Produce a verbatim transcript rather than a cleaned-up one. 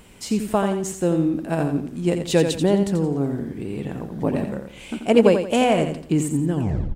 She finds them um, yet judgmental or, you know, whatever. Anyway, Ed is no.